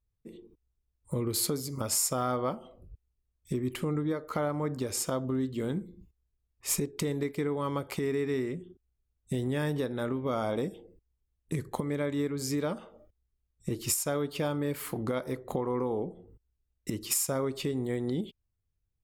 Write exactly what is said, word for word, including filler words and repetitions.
olusozi Masaba, ebitundu bya Karamoja Sub-Region, Ssettendekero wa Makerere, ennyanja Nalubaale, ekkomera ly'e Luzira, ekisaawe ky'Ameefuga e Kololo, ekisaawe ky'Ennyonyi,